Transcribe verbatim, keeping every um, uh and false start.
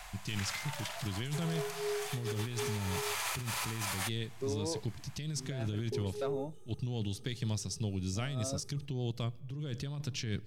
teniska. През виждаме, може да влезете на printplace.bg, за да си купите тениска и да видите в, от нула до успех. Има с много дизайни, с криптовалута. Друга е темата, че